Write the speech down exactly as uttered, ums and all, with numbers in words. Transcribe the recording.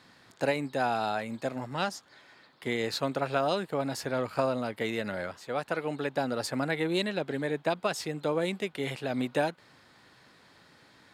treinta internos más que son trasladados y que van a ser alojados en la Alcaidía Nueva. Se va a estar completando la semana que viene la primera etapa, ciento veinte, que es la mitad